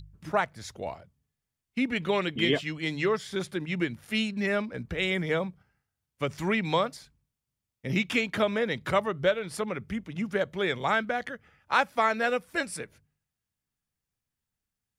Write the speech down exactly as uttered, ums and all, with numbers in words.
practice squad. He been going against yep. you in your system. You've been feeding him and paying him for three months, and he can't come in and cover better than some of the people you've had playing linebacker? I find that offensive.